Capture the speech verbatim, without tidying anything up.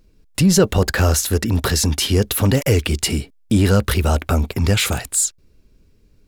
Dieser Podcast wird Ihnen präsentiert von der L G T, Ihrer Privatbank in der Schweiz.